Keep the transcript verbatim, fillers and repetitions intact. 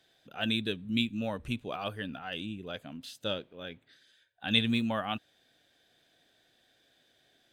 I need to meet more people out here in the I E. Like, I'm stuck. Like, I need to meet more on.